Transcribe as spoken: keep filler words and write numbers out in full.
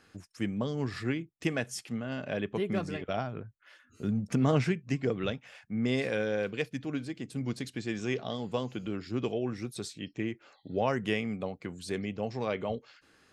vous pouvez manger thématiquement à l'époque médiévale. Manger des gobelins. Mais euh, bref, Détour ludique est une boutique spécialisée en vente de jeux de rôle, jeux de société, wargame. Donc, vous aimez Donjons Dragons,